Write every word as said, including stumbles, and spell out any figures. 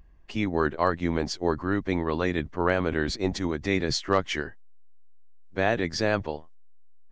keyword arguments or grouping related parameters into a data structure. Bad example.